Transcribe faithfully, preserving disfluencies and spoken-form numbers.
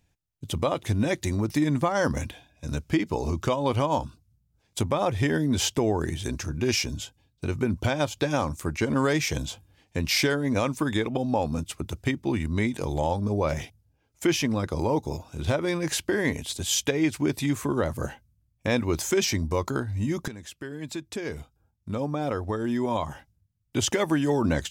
It's about connecting with the environment and the people who call it home. It's about hearing the stories and traditions that have been passed down for generations and sharing unforgettable moments with the people you meet along the way. Fishing like a local is having an experience that stays with you forever. And with Fishing Booker, you can experience it too, no matter where you are. Discover your next